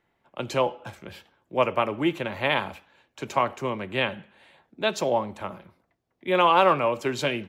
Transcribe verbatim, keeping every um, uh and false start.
until, what, about a week and a half to talk to him again. That's a long time. You know, I don't know if there's any